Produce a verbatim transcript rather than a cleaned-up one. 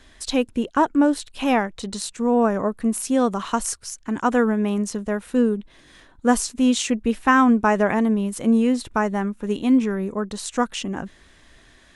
take the utmost care to destroy or conceal the husks and other remains of their food, lest these should be found by their enemies and used by them for the injury or destruction of